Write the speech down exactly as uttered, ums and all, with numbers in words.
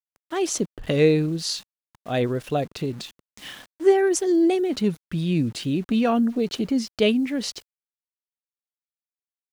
I suppose, I reflected, there is a limit of beauty beyond which it is dangerous to